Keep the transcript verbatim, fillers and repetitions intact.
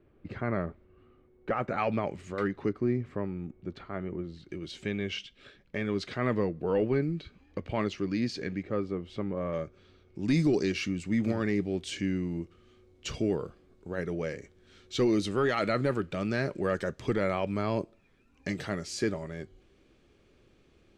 he kind of got the album out very quickly from the time it was it was finished, and it was kind of a whirlwind upon its release. And because of some uh, legal issues, we weren't able to tour right away. So it was very odd. I've never done that where like I put an album out and kind of sit on it